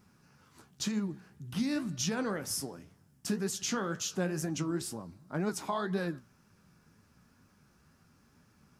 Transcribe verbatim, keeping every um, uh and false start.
to give generously to this church that is in Jerusalem. I know it's hard to